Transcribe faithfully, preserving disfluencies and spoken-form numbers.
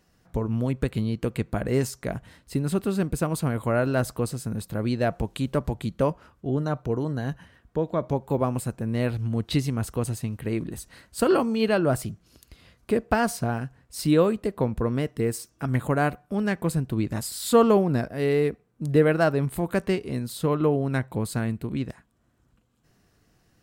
por muy pequeñito que parezca. Si nosotros empezamos a mejorar las cosas en nuestra vida poquito a poquito, una por una, poco a poco vamos a tener muchísimas cosas increíbles. Solo míralo así. ¿Qué pasa si hoy te comprometes a mejorar una cosa en tu vida? Solo una. Eh, de verdad, enfócate en solo una cosa en tu vida.